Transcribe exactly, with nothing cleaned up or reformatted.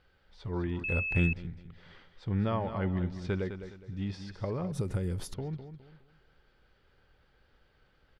sorry, uh, painting. So now I will select this color that I have stored.